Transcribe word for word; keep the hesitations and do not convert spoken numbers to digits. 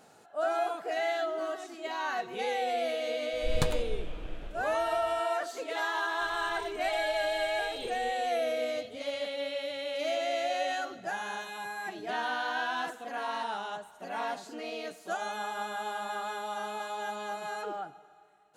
Страшний сон.